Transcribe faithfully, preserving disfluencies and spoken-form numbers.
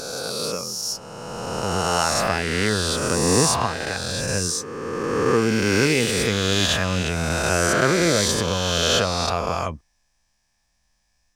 But this podcast is really interesting, really challenging. Everybody likes to go on the show and talk about